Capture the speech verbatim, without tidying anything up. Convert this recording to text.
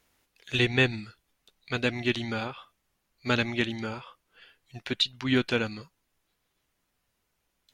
Les Mêmes, madame Galimard, madame Galimard, une petite bouillotte à la main.